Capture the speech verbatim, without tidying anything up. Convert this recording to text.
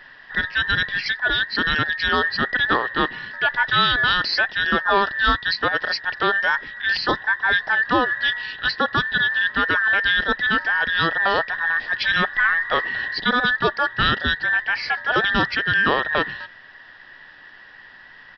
perché verifici qui se nella vigilanza privata la proteina sette primordia che stava trasportando il succo ai contorti è stata aggredita da una deriva pilotaria remota alla facina accanto, scaraventata a terra e tenuta sotto la rinoce dell'orlo.